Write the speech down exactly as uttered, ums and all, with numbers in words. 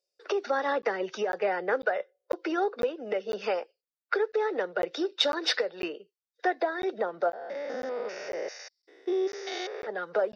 के द्वारा डायल किया गया नंबर उपयोग में नहीं है, कृपया नंबर की जांच कर लें। The dialed number number